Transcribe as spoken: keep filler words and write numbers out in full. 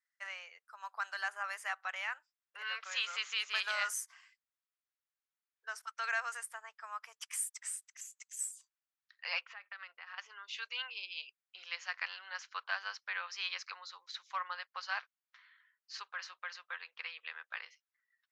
de como cuando las aves se aparean. Mm, sí, sí, sí, sí. Pues yeah. los, los fotógrafos están ahí como que... Tx, tx, tx, tx. Exactamente, hacen un shooting y, y le sacan unas fotazas, pero sí, es como su, su forma de posar, súper, súper, súper increíble, me parece.